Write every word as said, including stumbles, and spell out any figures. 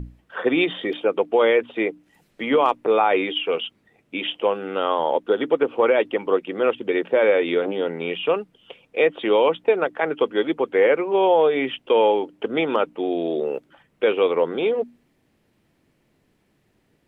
χρήσης, να το πω έτσι, πιο απλά ίσως, στον οποιοδήποτε φορέα και προκειμένου στην περιφέρεια Ιωνίων Νήσων, έτσι ώστε να κάνει το οποιοδήποτε έργο στο τμήμα του πεζοδρομίου